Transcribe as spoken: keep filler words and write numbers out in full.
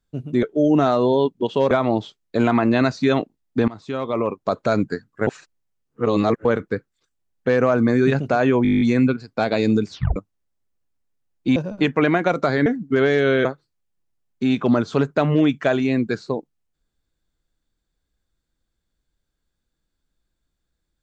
Ujú. diga, una, dos, dos horas, digamos, en la mañana hacía demasiado calor, bastante, re- pero no fuerte, pero al mediodía estaba lloviendo, que se estaba cayendo el suelo. Y, y el problema de Cartagena, llueve, y como el sol está muy caliente, eso